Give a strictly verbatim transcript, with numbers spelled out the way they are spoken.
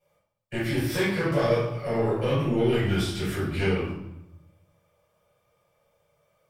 If you think about our unwillingness to forgive,